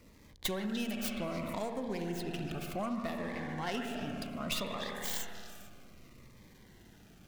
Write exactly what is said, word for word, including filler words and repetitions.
Join me in exploring all the ways we can perform better in life and martial arts.